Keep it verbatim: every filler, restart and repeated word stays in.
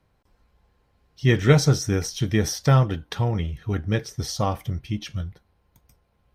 He addresses this to the astounded Tony, who admits the soft impeachment.